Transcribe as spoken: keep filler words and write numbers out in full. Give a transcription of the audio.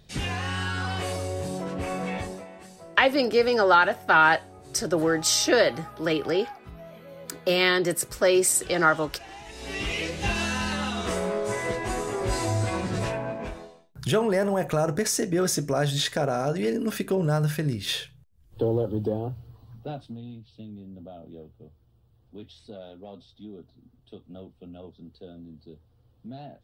I've been giving a lot of thought to the word should lately and its place in our vocabulary. John Lennon, é claro, percebeu esse plágio descarado e ele não ficou nada feliz. Don't Let Me Down. That's me singing about Yoko, which uh, Rod Stewart took note for note and turned into math.